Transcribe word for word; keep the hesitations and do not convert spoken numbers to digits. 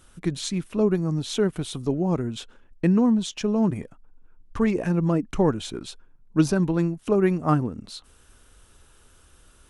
we could see floating on the surface of the waters enormous chelonia, pre-Adamite tortoises, resembling floating islands.